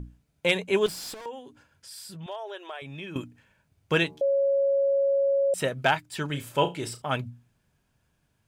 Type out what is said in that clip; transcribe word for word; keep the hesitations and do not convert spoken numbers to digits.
And it was so small and minute, but it set back to refocus on